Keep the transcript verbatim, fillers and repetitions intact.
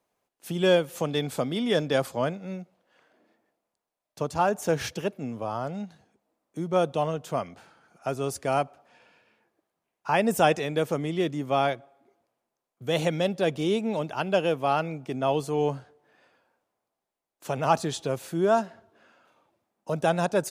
viele von den Familien der Freunden total zerstritten waren über Donald Trump. Also es gab eine Seite in der Familie, die war vehement dagegen und andere waren genauso fanatisch dafür. Und dann hat er